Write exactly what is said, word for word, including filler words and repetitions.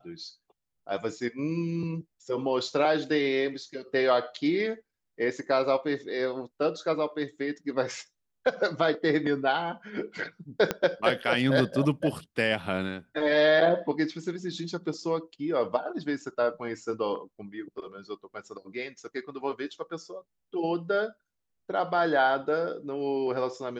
Aí você, hum, se eu mostrar as D Ms que eu tenho aqui, esse casal perfeito, tantos casal perfeito que vai, vai terminar. Vai caindo tudo por terra, né? É, porque tipo, você vê, gente, a pessoa aqui, ó, várias vezes você tá conhecendo comigo, pelo menos eu tô conhecendo alguém, só que quando eu vou ver, tipo, a pessoa toda trabalhada no relacionamento